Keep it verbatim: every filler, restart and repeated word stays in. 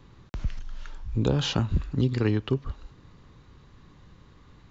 даша игры ютуб